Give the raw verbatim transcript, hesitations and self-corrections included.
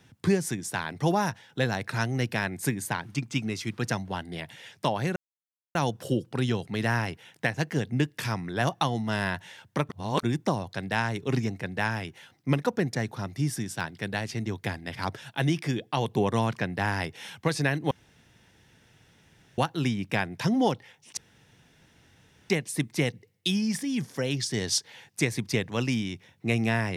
เพื่อสื่อสารเพราะว่าหลายๆครั้งในการสื่อสารจริงๆในชีวิตประจำวันเนี่ยต่อให้เราผูกประโยคไม่ได้แต่ถ้าเกิดนึกคำแล้วเอามาประกอบหรือต่อกันได้เรียงกันได้มันก็เป็นใจความที่สื่อสารกันได้เช่นเดียวกันนะครับอันนี้คือเอาตัวรอดกันได้เพราะฉะนั้นวลีกันทั้งหมดเจ็ดสิบเจ็ดeasy phrases เจ็ดสิบเจ็ดวลีง่าย